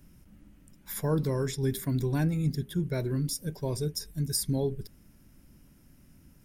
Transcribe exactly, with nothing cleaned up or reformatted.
Four doors lead from the landing into two bedrooms, a closet, and a small boutique.